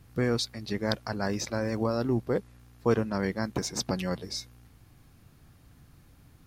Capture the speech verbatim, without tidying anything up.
Los primeros europeos en llegar a la isla de Guadalupe fueron navegantes españoles.